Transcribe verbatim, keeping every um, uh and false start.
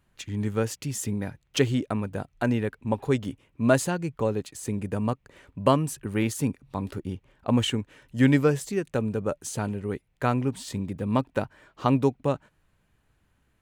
ꯌꯨꯅꯤꯚꯔꯁꯤꯇꯤꯁꯤꯡꯅ ꯆꯍꯤ ꯑꯃꯗ ꯑꯅꯤꯔꯛ ꯃꯈꯣꯏꯒꯤ ꯃꯁꯥꯒꯤ ꯀꯣꯂꯦꯖꯁꯤꯡꯒꯤꯗꯃꯛ ꯕꯝꯞꯁ ꯔꯦꯁꯁꯤꯡ ꯄꯥꯡꯊꯣꯛꯏ ꯑꯃꯁꯨꯡ ꯌꯨꯅꯤꯚꯔꯁꯤꯇꯤꯗ ꯇꯝꯗꯕ ꯁꯥꯟꯅꯔꯣꯏ ꯀꯥꯡꯂꯨꯞꯁꯤꯡꯒꯤꯗꯃꯛꯇ ꯍꯥꯡꯗꯣꯛꯄ